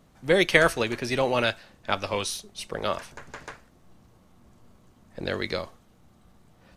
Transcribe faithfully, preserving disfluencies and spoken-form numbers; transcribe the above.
very carefully because you don't want to have the hose spring off. And there we go.